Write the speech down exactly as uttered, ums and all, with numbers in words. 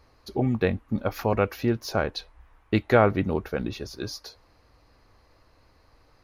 Das Umdenken erfordert viel Zeit, egal wie notwendig es ist.